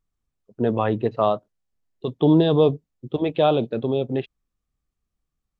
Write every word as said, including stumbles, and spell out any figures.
अपने भाई के साथ। तो तुमने अब अब तुम्हें क्या लगता है, तुम्हें अपने